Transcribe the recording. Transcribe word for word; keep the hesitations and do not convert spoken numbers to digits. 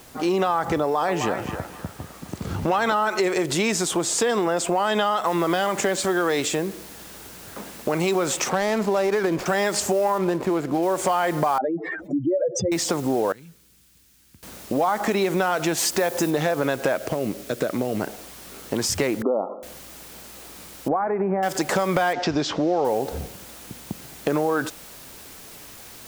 Enoch and Elijah? Why not, if, if Jesus was sinless, why not on the Mount of Transfiguration, when he was translated and transformed into his glorified body to get a taste of glory, why could he have not just stepped into heaven at that, pom- at that moment and escaped death? Why did he have to come back to this world in order to